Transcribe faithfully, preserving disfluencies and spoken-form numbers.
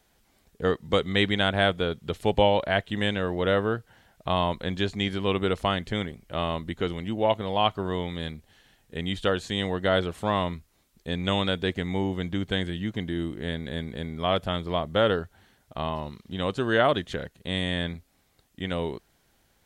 or, but maybe not have the, the football acumen or whatever, um, and just needs a little bit of fine-tuning. Um, because when you walk in the locker room and, and you start seeing where guys are from and knowing that they can move and do things that you can do and, and, and a lot of times a lot better, um, you know, it's a reality check. And, you know,